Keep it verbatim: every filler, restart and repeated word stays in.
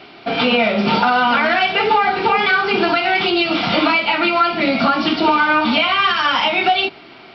Cheers. Um, All right, before before announcing the winner, can you invite everyone for your concert tomorrow? Yeah.